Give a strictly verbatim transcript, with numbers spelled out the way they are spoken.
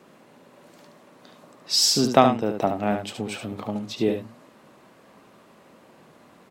适当的档案储存空间